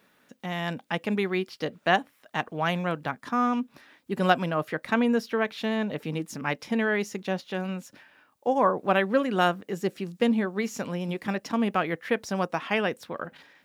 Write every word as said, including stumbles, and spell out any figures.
And I can be reached at beth at wineroad dot com. You can let me know if you're coming this direction, if you need some itinerary suggestions, or what I really love is if you've been here recently and you kind of tell me about your trips and what the highlights were.